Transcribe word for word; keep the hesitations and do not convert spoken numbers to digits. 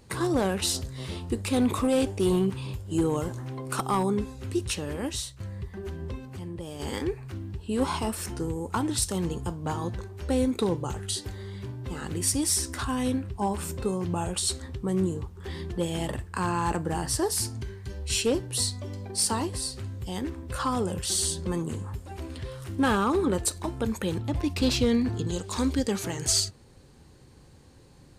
colors. You can creating your own pictures, and then you have to understanding about paint toolbars. Yeah, this is kind of toolbars menu. There are brushes, shapes, size, and colors menu. Now let's open Paint application in your computer, friends.